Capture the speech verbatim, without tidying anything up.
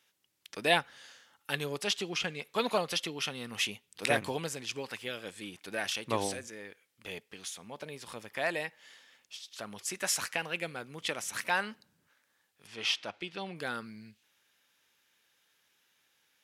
אתה יודע, אני רוצה שתראו שאני, קודם כל אני רוצה שתראו שאני אנושי. אתה יודע, קוראים לזה לשבור את הקיר הרביעי. אתה יודע, שהייתי עושה את זה בפרסומות, אני זוכר וכאלה, שאתה מוציא את השחקן רגע מהדמות של השחקן, ושאתה פתאום גם